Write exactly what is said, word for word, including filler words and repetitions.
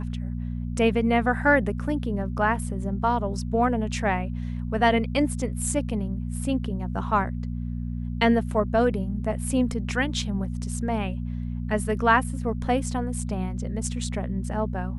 David never heard the clinking of glasses and bottles borne on a tray without an instant sickening sinking of the heart, and the foreboding that seemed to drench him with dismay as the glasses were placed on the stand at Mister Stretton's elbow.